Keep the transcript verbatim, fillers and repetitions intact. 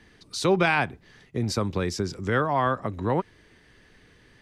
So bad in some places, there are a growing